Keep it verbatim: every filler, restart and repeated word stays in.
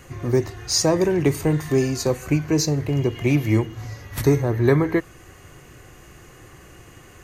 With several different ways of representing the preview, they have limited